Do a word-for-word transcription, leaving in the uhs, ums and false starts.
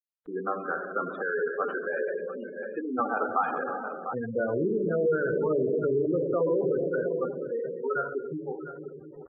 He's a nutcracker cemetery at Hunter Bay. I didn't know how to find it. And uh, we didn't know where it was, so we looked all over it. What else did people